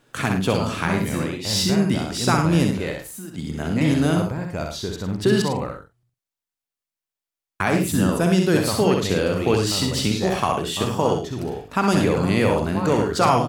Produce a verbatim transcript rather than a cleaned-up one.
看重孩子心理上面的自理能力呢？这是孩子在面对挫折或是心情不好的时候，他们有没有能够照